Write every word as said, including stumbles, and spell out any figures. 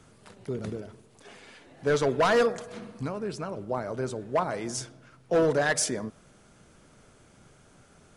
There's a wild, no, there's not a wild, there's a wise old axiom